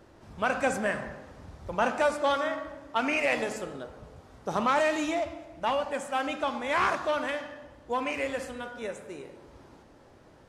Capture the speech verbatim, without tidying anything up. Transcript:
मरकज में हूं, तो मरकज कौन है? अमीर अहले सुन्नत। तो हमारे लिए दावत इस्लामी का मेयार कौन है? वो अमीर अहले सुन्नत की हस्ती है।